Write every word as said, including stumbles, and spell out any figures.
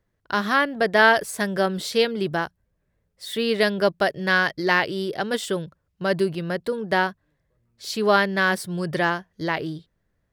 ꯑꯍꯥꯟꯕꯗ ꯁꯪꯒꯝ ꯁꯦꯝꯂꯤꯕ ꯁ꯭ꯔꯤꯔꯪꯒꯄꯠꯅꯥ ꯂꯥꯛꯏ ꯑꯃꯁꯨꯡ ꯃꯗꯨꯒꯤ ꯃꯇꯨꯡꯗ ꯁꯤꯋꯥꯅꯥꯁꯃꯨꯗ꯭ꯔ ꯂꯥꯛꯏ꯫